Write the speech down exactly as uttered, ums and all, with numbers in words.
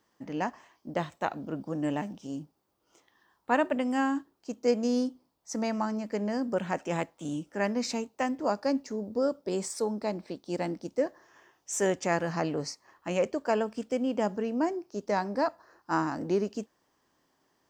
adalah dah tak berguna lagi. Para pendengar, kita ni sememangnya kena berhati-hati kerana syaitan tu akan cuba pesongkan fikiran kita secara halus. Iaitu kalau kita ni dah beriman, kita anggap ha, diri kita